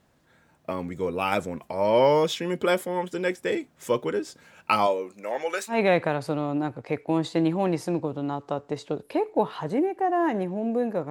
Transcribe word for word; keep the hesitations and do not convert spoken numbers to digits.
Um, we go live on all streaming platforms the next day. Fuck with us. Our normal list. 海外からそのなんか結婚して日本に住むことになったって人、結構初めから日本文化が